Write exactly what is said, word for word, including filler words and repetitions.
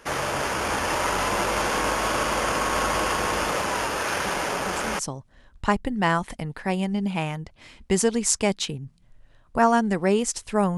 Pipe in mouth and crayon in hand, busily sketching, while on the raised throne